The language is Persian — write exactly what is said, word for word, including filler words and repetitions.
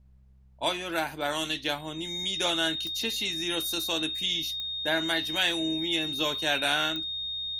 آیا رهبران جهانی می دانند که چه چیزی را سه سال پیش در مجمع عمومی امضا کردند؟